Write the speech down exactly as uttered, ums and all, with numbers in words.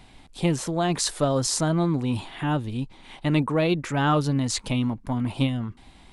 His legs felt suddenly heavy, and a great drowsiness came upon him.